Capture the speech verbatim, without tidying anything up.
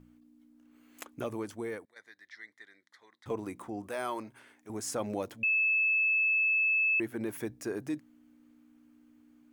In other words, where whether the drink didn't to- totally cool down, it was somewhat, even if it uh, did